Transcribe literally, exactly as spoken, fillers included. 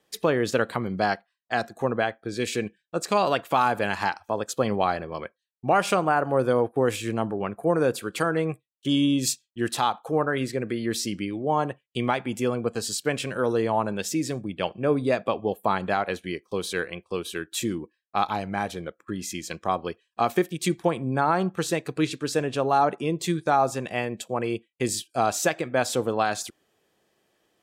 players that are coming back at the cornerback position. Let's call it like five and a half. I'll explain why in a moment. Marshon Lattimore, though, of course, is your number one corner that's returning. He's your top corner. He's going to be your C B one. He might be dealing with a suspension early on in the season. We don't know yet, but we'll find out as we get closer and closer to, uh, I imagine, the preseason probably. Uh, fifty-two point nine percent completion percentage allowed in two thousand twenty. His uh, second best over the last three.